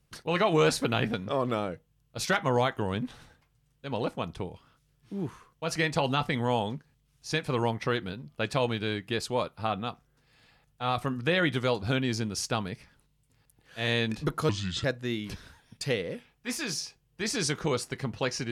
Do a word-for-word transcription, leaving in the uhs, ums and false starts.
Well, it got worse for Nathan. Oh, no. I strapped my right groin, then my left one tore. Oof. Once again, told nothing wrong, sent for the wrong treatment. They told me to, guess what, harden up. Uh, from there, he developed hernias in the stomach. And because he had the tear. This is, this is, of course, the complexity